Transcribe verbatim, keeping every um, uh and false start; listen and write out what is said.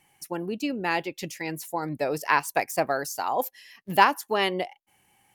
When we do magic to transform those aspects of ourselves, that's when